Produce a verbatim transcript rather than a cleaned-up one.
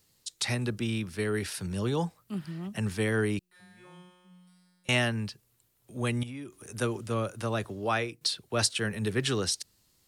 tend to be very familial mm-hmm. and very, and when you, the, the, the like white Western individualist